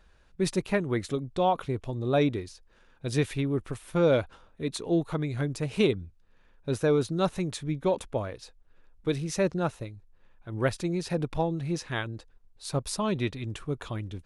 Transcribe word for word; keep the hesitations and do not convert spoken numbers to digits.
Mister Kenwigs looked darkly upon the ladies, as if he would prefer its all coming home to him, as there was nothing to be got by it, but he said nothing, and resting his head upon his hand, subsided into a kind of